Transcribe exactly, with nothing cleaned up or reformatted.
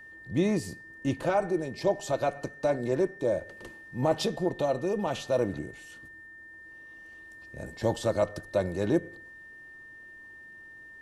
Biz Icardi'nin çok sakatlıktan gelip de maçı kurtardığı maçları biliyoruz. Yani çok sakatlıktan gelip